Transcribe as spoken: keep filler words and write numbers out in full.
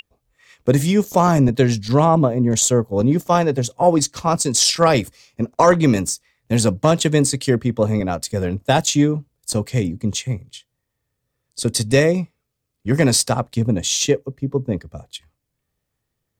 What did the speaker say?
But if you find that there's drama in your circle and you find that there's always constant strife and arguments, there's a bunch of insecure people hanging out together. And if that's you, it's okay. You can change. So today, you're going to stop giving a shit what people think about you.